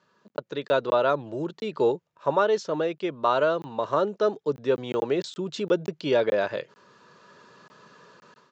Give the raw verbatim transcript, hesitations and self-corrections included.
पत्रिका द्वारा मूर्ति को हमारे समय के बारह महानतम उद्यमियों में सूचीबद्ध किया गया है।